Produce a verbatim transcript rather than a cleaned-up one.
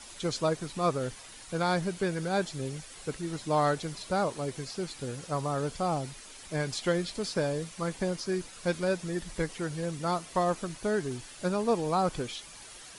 just like his mother, and I had been imagining that he was large and stout like his sister, Elmira Todd, and, strange to say, my fancy had led me to picture him not far from thirty, and a little loutish.